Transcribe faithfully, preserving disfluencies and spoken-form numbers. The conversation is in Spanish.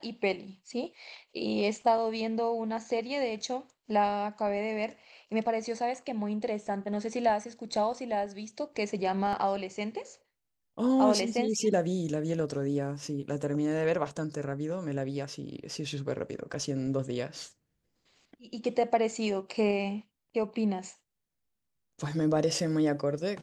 y peli, ¿sí? Y he estado viendo una serie, de hecho, la acabé de ver y me pareció, sabes que muy interesante. No sé si la has escuchado o si la has visto, que se llama Adolescentes, Oh, sí, sí, sí, Adolescencia. la vi, la vi el otro día, sí, la terminé de ver bastante rápido, me la vi así, sí, sí, súper rápido, casi en dos días. ¿Y, y qué te ha parecido? ¿Qué, qué opinas? Pues me parece muy acorde.